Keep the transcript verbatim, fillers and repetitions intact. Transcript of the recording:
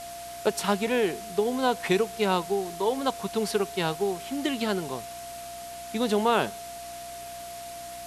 그러니까 자기를 너무나 괴롭게 하고 너무나 고통스럽게 하고 힘들게 하는 것, 이건 정말